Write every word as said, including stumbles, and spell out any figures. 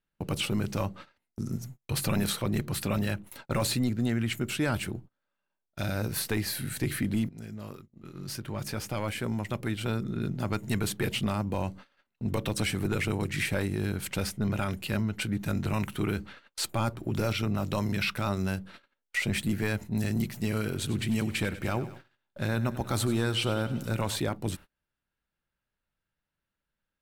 popatrzymy to po stronie wschodniej, po stronie Rosji, nigdy nie mieliśmy przyjaciół. W tej, w tej chwili no, sytuacja stała się, można powiedzieć, że nawet niebezpieczna, bo, bo to, co się wydarzyło dzisiaj wczesnym rankiem, czyli ten dron, który spadł, uderzył na dom mieszkalny, szczęśliwie nikt nie, z ludzi nie ucierpiał, no, pokazuje, że Rosja